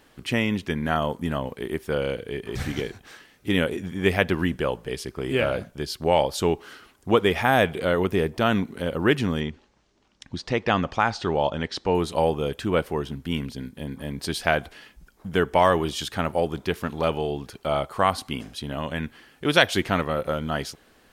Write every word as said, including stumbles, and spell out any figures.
changed, and now you know if the if you get you know they had to rebuild basically yeah. uh, this wall. So what they had uh, what they had done uh, originally was take down the plaster wall and expose all the two by fours and beams, and and and just had their bar was just kind of all the different leveled uh, cross beams, you know, and it was actually kind of a, a nice